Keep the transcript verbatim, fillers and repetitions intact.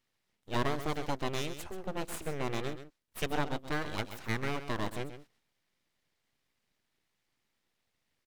열한 살이가 된 해인 천구백십일 년에는 집으로부터 약 사마일 떨어진